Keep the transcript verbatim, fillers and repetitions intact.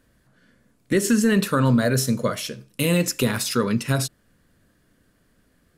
This is an internal medicine question, and it's gastrointestinal.